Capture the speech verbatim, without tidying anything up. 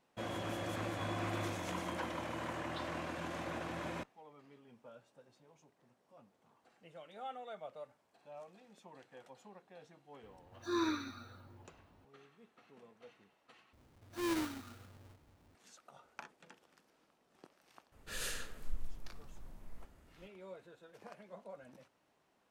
Kolmen millin päästä ei se osu tuonne kantaa. Niin se on ihan olematon. Tää on niin surkea, kun surkea se voi olla. Voi vittu on veti. Niin joo, se oli vähän kokoinen. Niin.